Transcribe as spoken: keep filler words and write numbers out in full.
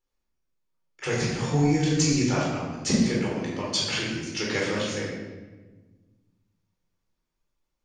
Roedd hi'n hwyr y dydd arno yn tipio nôl i Bontypridd drwy Gaerfyrddin.